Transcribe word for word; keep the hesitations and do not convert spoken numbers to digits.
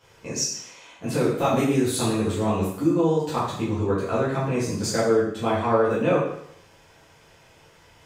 Is. And so I thought maybe there was something that was wrong with Google, talked to people who worked at other companies and discovered to my horror that no,